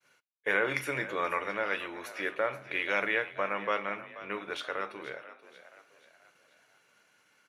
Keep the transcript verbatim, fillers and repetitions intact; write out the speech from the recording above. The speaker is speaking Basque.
Erabiltzen ditudan ordenagailu guztietan gehigarriak banan-banan neuk deskargatu behar.